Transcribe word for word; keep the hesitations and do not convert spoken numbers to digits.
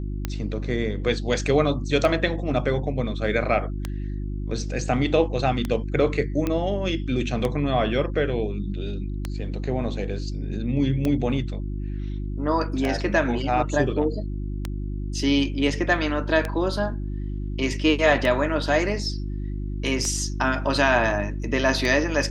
Siento que, pues, pues que bueno, yo también tengo como un apego con Buenos Aires raro. Pues está mi top, o sea, mi top creo que uno y luchando con Nueva York, pero eh, siento que Buenos Aires es muy, muy bonito. O No, y sea, es es que una también cosa otra absurda. cosa, sí, y es que también otra cosa es que allá Buenos Aires es, ah, o sea, de las ciudades en las